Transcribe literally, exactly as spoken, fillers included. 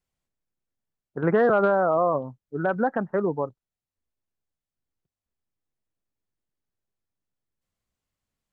اللي جاي بعدها اه، واللي قبلها كان حلو برضه.